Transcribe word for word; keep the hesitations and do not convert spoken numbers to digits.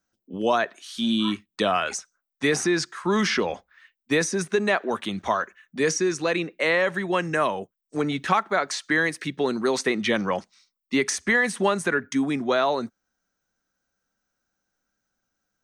what he does. This is crucial. This is the networking part. This is letting everyone know. When you talk about experienced people in real estate in general, the experienced ones that are doing well and